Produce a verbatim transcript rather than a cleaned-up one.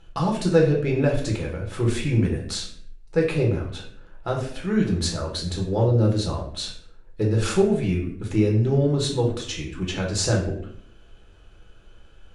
After they had been left together for a few minutes, they came out and threw themselves into one another's arms, in the full view of the enormous multitude which had assembled.